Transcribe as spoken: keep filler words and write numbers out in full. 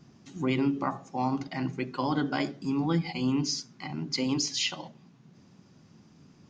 Written, performed and recorded by Emily Haines and James Shaw.